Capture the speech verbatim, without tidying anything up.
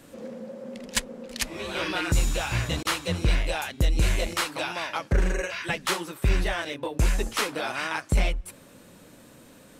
Like Josephine Johnny, but with the trigger. I tat